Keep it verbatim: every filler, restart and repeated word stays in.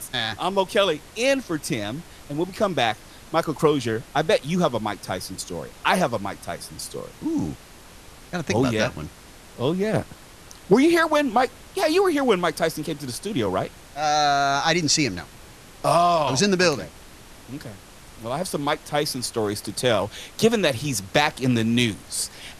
Eh. I'm Mo Kelly in for Tim. And when we come back, Michael Crozier, I bet you have a Mike Tyson story. I have a Mike Tyson story. Ooh. Gotta think oh, about yeah. that one. Oh, yeah. Were you here when Mike... Yeah, you were here when Mike Tyson came to the studio, right? Uh, I didn't see him, no. Oh. I was in the building. Okay. okay. Well, I have some Mike Tyson stories to tell, given that he's back in the news.